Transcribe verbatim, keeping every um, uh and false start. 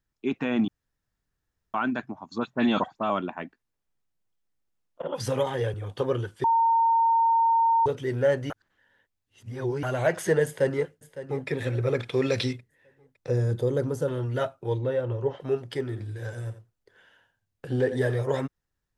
ايه تاني؟ عندك محافظات تانية رحتها ولا حاجة؟ انا بصراحه يعني يعتبر لفيت لانها دي دي هوية. على عكس ناس تانية ممكن خلي بالك تقول لك ايه، آه تقول لك مثلا لا والله انا اروح ممكن ال ال- يعني اروح